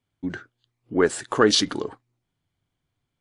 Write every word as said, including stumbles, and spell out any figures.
with Crazy Glue.